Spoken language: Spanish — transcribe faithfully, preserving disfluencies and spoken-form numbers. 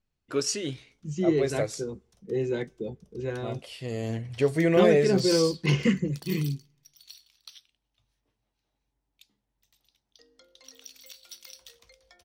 Sí, Sí, apuestas. exacto, exacto. O sea, Ok, yo fui uno no de mentira, pero esos.